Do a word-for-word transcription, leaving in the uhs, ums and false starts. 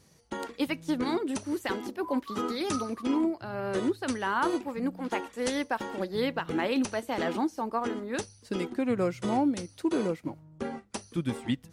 Effectivement, du coup, c'est un petit peu compliqué. Donc nous, euh, nous sommes là. Vous pouvez nous contacter par courrier, par mail ou passer à l'agence, c'est encore le mieux. Ce n'est que le logement, mais tout le logement. Tout de suite,